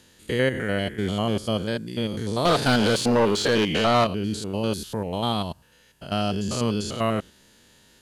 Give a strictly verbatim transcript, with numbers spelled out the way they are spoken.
aircraft is on, so that, you know, a lot of times that's more of a steady job, at least it was for a while. Uh, some of the stars